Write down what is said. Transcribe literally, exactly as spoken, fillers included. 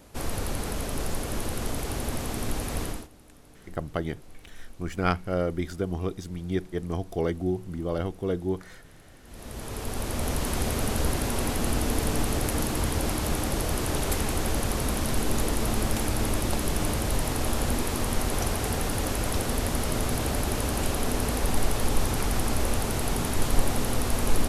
Kampaně. Možná bych zde mohl i zmínit jednoho kolegu, bývalého kolegu,